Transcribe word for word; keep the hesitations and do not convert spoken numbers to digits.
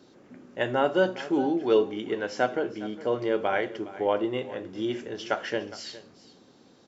Another two will be in a separate vehicle nearby to coordinate and give instructions.